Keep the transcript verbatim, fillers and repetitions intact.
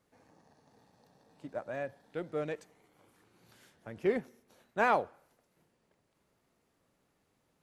Keep that there. Don't burn it. Thank you. Now,